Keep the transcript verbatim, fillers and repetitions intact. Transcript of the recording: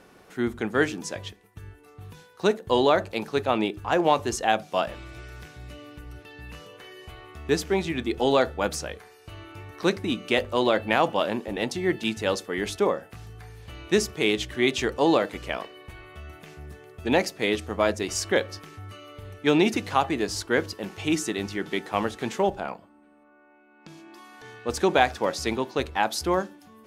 Prove Conversion section. Click Olark and click on the I Want This App button. This brings you to the Olark website. Click the Get Olark Now button and enter your details for your store. This page creates your Olark account. The next page provides a script. You'll need to copy this script and paste it into your BigCommerce control panel. Let's go back to our single-click App Store